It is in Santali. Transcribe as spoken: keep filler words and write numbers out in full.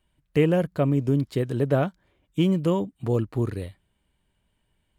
ᱴᱮᱞᱟᱨ ᱠᱟᱹᱢᱤ ᱫᱩᱧ ᱪᱮᱫ ᱞᱮᱫᱟ ᱤᱧ ᱫᱚ ᱵᱳᱞᱯᱩᱨ ᱨᱮ᱾